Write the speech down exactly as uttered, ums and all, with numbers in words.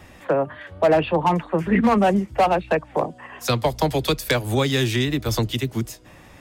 Euh, voilà, je rentre vraiment dans l'histoire à chaque fois. C'est important pour toi de faire voyager les personnes qui t'écoutent?